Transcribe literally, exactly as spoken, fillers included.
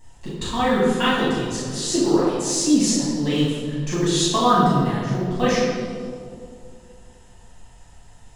The tired faculties of the Sybarite cease at length to respond to natural pleasure.